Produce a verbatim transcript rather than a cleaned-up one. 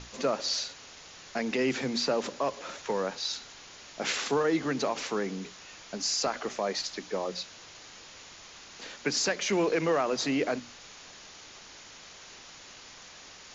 us and gave himself up for us, a fragrant offering and sacrifice to God. But sexual immorality and